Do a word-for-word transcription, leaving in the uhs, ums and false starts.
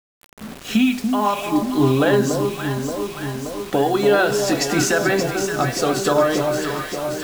Heat of Lesboia sixty-seven. I'm so sorry.